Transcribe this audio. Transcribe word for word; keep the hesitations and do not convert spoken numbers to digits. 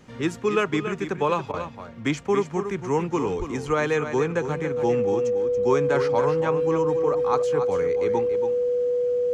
হিজবুল্লাহর বিবৃতিতে বলা হয়, বিস্ফোরক ভর্তি ড্রোনগুলো ইসরায়েলের গোয়েন্দা ঘাঁটির গম্বুজ, গোয়েন্দা সরঞ্জামগুলোর উপর আছড়ে পড়ে এবং